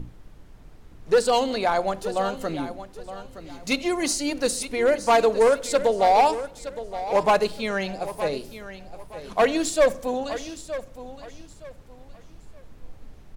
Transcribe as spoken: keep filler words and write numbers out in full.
This only I want to learn from you. Did you receive the Spirit by the works of the law or by the hearing of faith? Are you so foolish?